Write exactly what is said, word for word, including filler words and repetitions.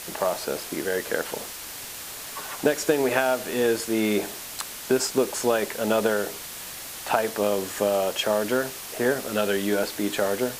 the process. Be very careful. Next thing we have is the, this looks like another type of uh, charger here, another U S B charger.